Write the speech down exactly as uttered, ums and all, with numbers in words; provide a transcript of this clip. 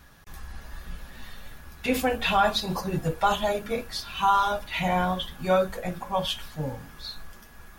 Different types include the butt-apex, halved, housed, yoke and crossed forms.